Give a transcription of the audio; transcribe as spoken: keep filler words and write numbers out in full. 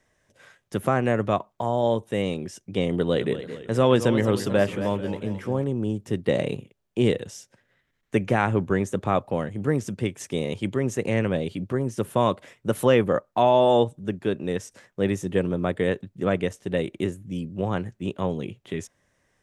to find out about all things game related. As always, I'm your host, Sebastian Malden, and joining me today is the guy who brings the popcorn. He brings the pigskin. He brings the anime. He brings the funk, the flavor, all the goodness. Ladies and gentlemen, my, my guest today is the one, the only Jason.